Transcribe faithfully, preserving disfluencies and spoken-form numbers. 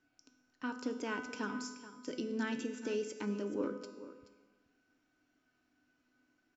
After that comes the United States and the world.